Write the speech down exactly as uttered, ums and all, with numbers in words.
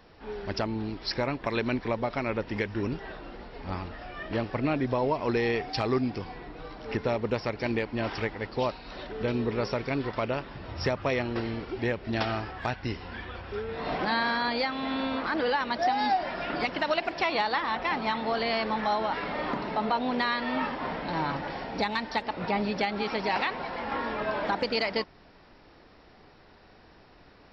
Macam sekarang Parlemen Kelabakan ada tiga dun uh, yang pernah dibawa oleh calon tuh. Kita berdasarkan dia punya track record dan berdasarkan kepada siapa yang dia punya parti. Nah, yang anu lah macam yang kita boleh percayalah kan, yang boleh membawa pembangunan. Uh, jangan cakap janji-janji saja kan, tapi tidak itu.